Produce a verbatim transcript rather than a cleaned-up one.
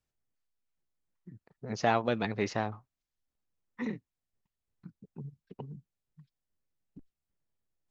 Sao bên bạn thì sao?